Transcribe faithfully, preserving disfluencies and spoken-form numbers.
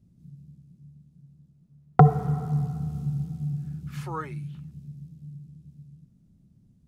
Free.